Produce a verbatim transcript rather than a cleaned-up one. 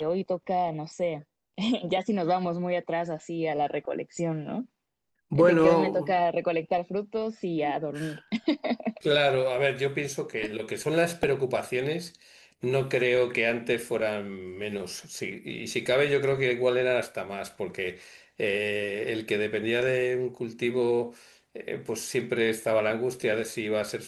hoy toca, no sé, ya si nos vamos muy atrás así a la recolección, ¿no? Bueno, que hoy me toca recolectar frutos y a dormir. Claro, a ver, yo pienso que lo que son las preocupaciones no creo que antes fueran menos. Sí, y si cabe, yo creo que igual eran hasta más, porque eh, el que dependía de un cultivo, eh, pues siempre estaba la angustia de si iba a ser